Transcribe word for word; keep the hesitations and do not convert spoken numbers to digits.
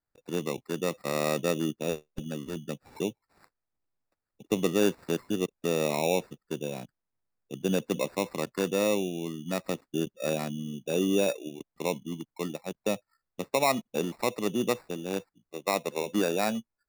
رضا وكده، فده بيتعبنا جدا في الشغل، بتفضل زي صيغة عواصف كده يعني، الدنيا بتبقى صفرا كده والنفس بيبقى يعني ضيق والتراب بيجي في كل حتة. بس طبعا الفترة دي بس اللي هي بعد الربيع يعني